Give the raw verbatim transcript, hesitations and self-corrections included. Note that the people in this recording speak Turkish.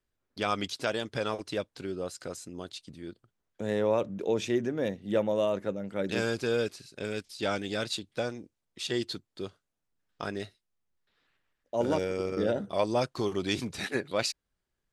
Ya Mkhitaryan penaltı yaptırıyordu az kalsın maç gidiyordu. E, o, o şey değil mi? Yamalı arkadan kaydır. Evet, evet, evet, yani gerçekten şey tuttu. Hani Allah korudu eee, ya. Allah korudu Inter.